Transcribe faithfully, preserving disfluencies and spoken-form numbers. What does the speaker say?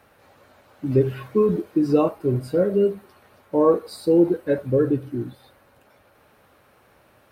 The food is often served or sold at barbecues.